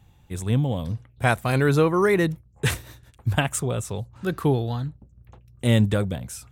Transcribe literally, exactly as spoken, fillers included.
is Liam Malone. Pathfinder is overrated. Max Wessel. The cool one. And Doug Banks.